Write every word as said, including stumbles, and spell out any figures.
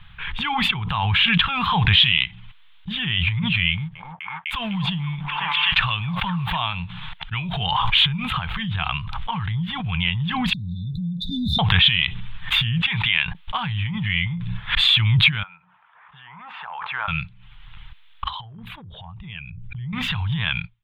优秀导师称号的是叶云云、邹英、程芳芳，荣获神采飞扬二零一五年优秀员工称号的是旗舰店艾云云、熊娟、尹小娟、侯富华店林小燕。